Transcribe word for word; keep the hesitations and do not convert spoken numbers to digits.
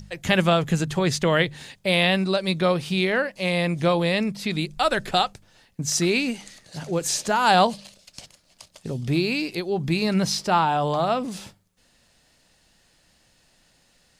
kind of a, because of Toy Story. And let me go here and go into the other cup and see what style it'll be. It will be in the style of